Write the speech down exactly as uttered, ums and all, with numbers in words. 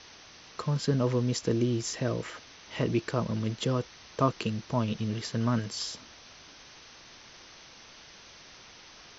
Concerns over Mister Lee's health had become a major talking point in recent months